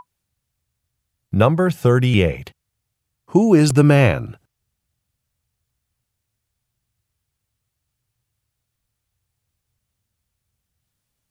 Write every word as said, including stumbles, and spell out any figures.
Number thirty-eight. Who is the man?